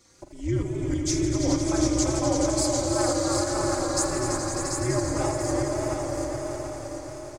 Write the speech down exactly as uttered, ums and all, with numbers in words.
You reach your financial goals. They are well.